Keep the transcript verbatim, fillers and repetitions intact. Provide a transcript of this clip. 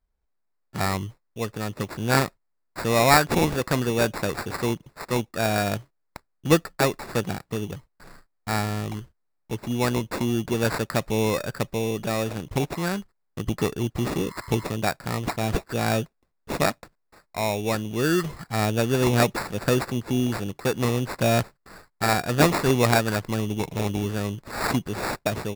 Um, working on fixing that. So a lot of tools are coming to the website, so still, still uh, look out for that. There we go. Um, if you wanted to give us a couple, a couple dollars on Patreon, it'd be greatly appreciated. Patreon.com slash drive truck, all one word. Uh, that really helps with hosting fees and equipment and stuff. Uh, eventually we'll have enough money to get Randy his own super special